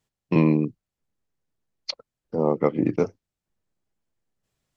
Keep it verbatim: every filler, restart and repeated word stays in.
Mm, ho capito.